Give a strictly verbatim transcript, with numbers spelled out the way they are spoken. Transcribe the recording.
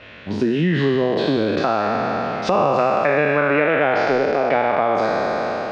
They usually roll two at a time. Saw that, and then when the other guy stood it, got up, I was like,